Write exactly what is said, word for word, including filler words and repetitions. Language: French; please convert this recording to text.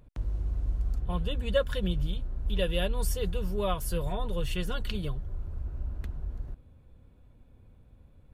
En début d'après-midi, il avait annoncé devoir se rendre chez un client.